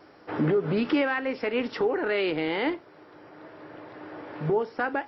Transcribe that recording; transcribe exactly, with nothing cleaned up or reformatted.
जो बीके वाले शरीर छोड़ रहे हैं वो सब